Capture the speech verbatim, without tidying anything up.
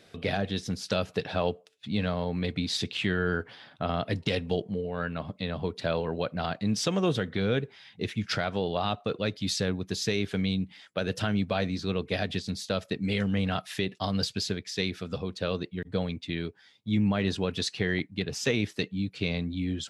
gadgets and stuff that help, you know, maybe secure uh, a deadbolt more in a, in a hotel or whatnot. And some of those are good if you travel a lot. But like you said, with the safe, I mean, by the time you buy these little gadgets and stuff that may or may not fit on the specific safe of the hotel that you're going to, you might as well just carry, get a safe that you can use